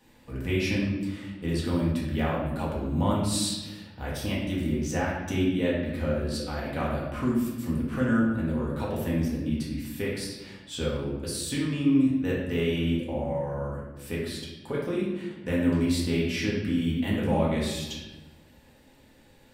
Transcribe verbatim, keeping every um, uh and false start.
Motivation. It is going to be out in a couple of months. I can't give the exact date yet because I got a proof from the printer and there were a couple things that need to be fixed. So assuming that they are fixed quickly, then the release date should be end of August,